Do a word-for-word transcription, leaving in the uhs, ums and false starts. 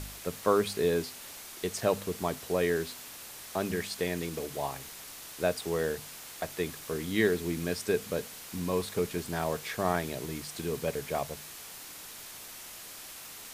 The first is it's helped with my players understanding the why. That's where I think for years we missed it, but most coaches now are trying at least to do a better job of